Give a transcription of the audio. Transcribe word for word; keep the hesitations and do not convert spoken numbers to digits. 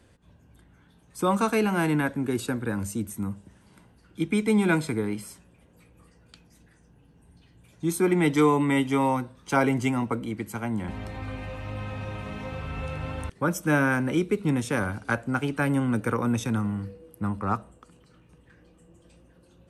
So, ang kakailanganin natin guys, syempre ang seeds, no? Ipitin nyo lang siya guys. Usually, medyo, medyo challenging ang pag-ipit sa kanya. Once na naipit nyo na siya at nakita nyo nagkaroon na siya ng, ng crack,